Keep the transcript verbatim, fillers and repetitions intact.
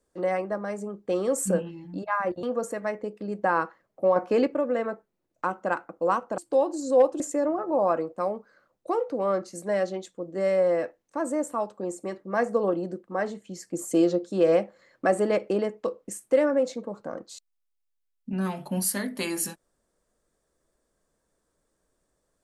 né, ainda mais intensa, e Sim. aí você vai ter que lidar com aquele problema atra- lá atrás, todos os outros serão agora. Então, quanto antes, né, a gente puder fazer esse autoconhecimento, por mais dolorido, por mais difícil que seja, que é, mas ele é, ele é to- extremamente importante. Não, com certeza.